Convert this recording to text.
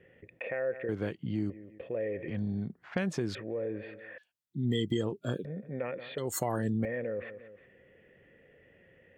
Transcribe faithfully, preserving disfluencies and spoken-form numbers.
character that you played in Fences was maybe a, a, not so far in manner